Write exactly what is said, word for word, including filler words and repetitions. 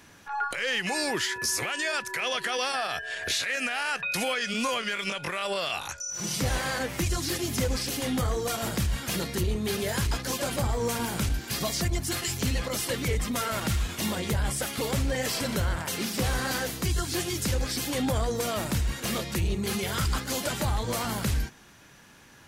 Эй, муж, звонят колокола, жена твой номер набрала. Я видел в жизни девушек немало, но ты меня околдовала. Волшебница ты или просто ведьма, моя законная жена. Я видел в жизни девушек немало, но ты меня околдовала.